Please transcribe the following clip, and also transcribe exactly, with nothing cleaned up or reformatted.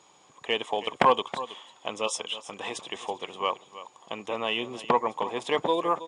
create a folder product, and that's it, and the history folder as well. And then I use this program called History Uploader,